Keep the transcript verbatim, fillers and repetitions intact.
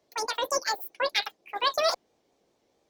The first stage as port at Cobra to it.